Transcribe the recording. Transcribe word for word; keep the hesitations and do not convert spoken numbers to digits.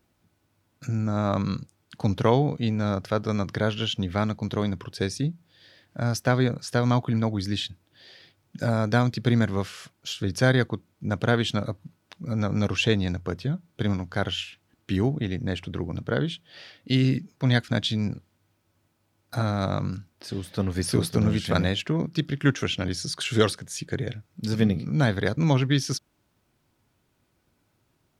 на контрол и на това да надграждаш нива на контрол и на процеси, а, става, става малко или много излишен. А, давам ти пример. В Швейцария, ако направиш на, на, нарушение на пътя, примерно караш пил или нещо друго направиш и по някакъв начин а, се установи, се установи това нещо, ти приключваш, нали, с шофьорската си кариера. За винаги. Най-вероятно, може би и с